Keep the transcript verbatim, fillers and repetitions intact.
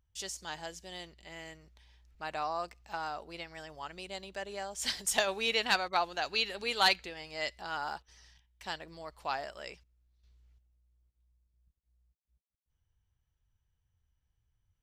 Just my husband and, and my dog. Uh, we didn't really want to meet anybody else, so we didn't have a problem with that. We we like doing it uh, kind of more quietly.